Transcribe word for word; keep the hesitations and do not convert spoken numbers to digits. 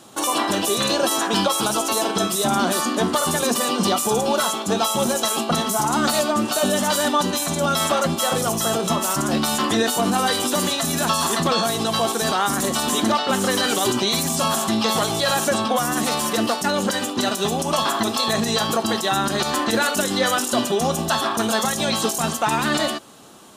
Competir, mi copla no pierde el viaje, es porque la esencia pura se la puse en el prensaje. Donde llega se motivan porque arriba un personaje pide posada y comida y por ahí no potreraje. Mi copla cree en el bautizo y que cualquiera se escuaje, y ha tocado frente al duro con miles de atropellajes, tirando y llevando punta con el rebaño y su pastaje.